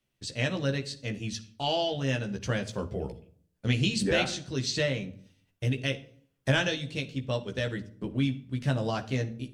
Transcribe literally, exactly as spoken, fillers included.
his analytics, and he's all in in the transfer portal. I mean, he's yeah. basically saying, and and I know you can't keep up with everything, but we we kind of lock in.